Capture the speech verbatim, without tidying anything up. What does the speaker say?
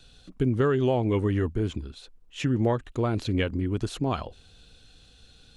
"Been very long over your business," she remarked, glancing at me with a smile.